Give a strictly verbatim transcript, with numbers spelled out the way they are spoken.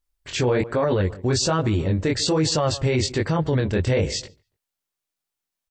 bok choy, garlic, wasabi and thick soy sauce paste to complement the taste.